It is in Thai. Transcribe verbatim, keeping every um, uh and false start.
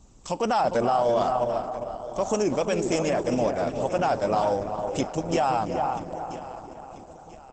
เขาก็ด่าแต่เราอ่ะก็คนอื่นก็เป็นซีเนียร์กันหมดอ่ะเขาก็ด่าแต่เราผิดทุกอย่าง